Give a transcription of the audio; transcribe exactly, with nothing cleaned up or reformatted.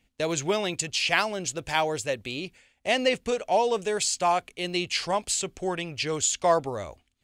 that was willing to challenge the powers that be, and they've put all of their stock in the Trump-supporting Joe Scarborough.